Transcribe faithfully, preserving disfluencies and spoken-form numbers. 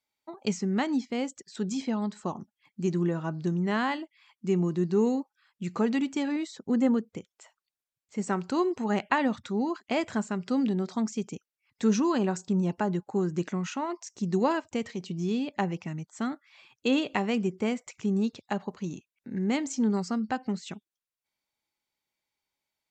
et se manifeste sous différentes formes. Des douleurs abdominales, des maux de dos, du col de l'utérus ou des maux de tête. Ces symptômes pourraient à leur tour être un symptôme de notre anxiété. Toujours et lorsqu'il n'y a pas de cause déclenchante qui doivent être étudiées avec un médecin et avec des tests cliniques appropriés, même si nous n'en sommes pas conscients.